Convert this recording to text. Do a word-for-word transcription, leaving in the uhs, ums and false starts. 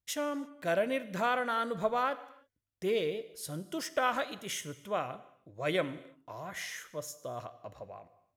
तेषां करनिर्धारणानुभवात् ते सन्तुष्टाः इति श्रुत्वा वयम् आश्वस्ताः अभवाम।